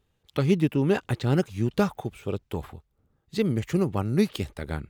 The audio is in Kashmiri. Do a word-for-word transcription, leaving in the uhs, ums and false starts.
تۄہہ دِتوٕ مےٚ اچانک یوتاہ خوبصورت تحفہٕ ز مےٚ چھنہٕ وننُے کینٛہہ تگان۔